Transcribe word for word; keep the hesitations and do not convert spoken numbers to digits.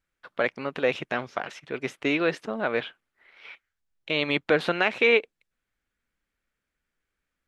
para que no te la deje tan fácil. Porque si te digo esto, a ver, eh, mi personaje